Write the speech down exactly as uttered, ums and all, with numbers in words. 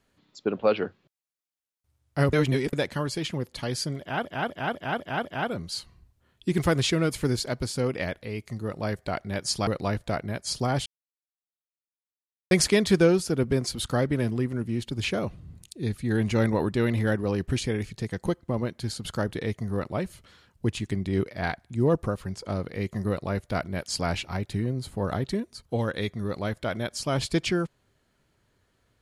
It's been a pleasure. I hope there was no that conversation with Tyson Ad, Ad, Ad, Ad, Ad, Adams. You can find the show notes for this episode at a congruent life dot net slash life dot net slash. Thanks again to those that have been subscribing and leaving reviews to the show. If you're enjoying what we're doing here, I'd really appreciate it if you take a quick moment to subscribe to A Congruent Life, which you can do at your preference of a congruent life dot net slash iTunes for iTunes or a congruent life dot net slash Stitcher.